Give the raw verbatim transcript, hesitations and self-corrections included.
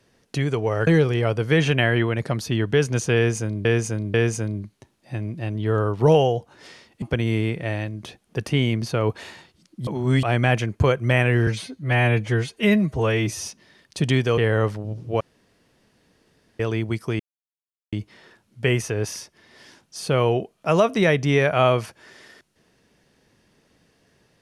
do the work. Clearly are the visionary when it comes to your businesses and is and is and and and your role, company and the team. So we, I imagine, put managers managers in place to do the care of what daily, weekly basis. So I love the idea of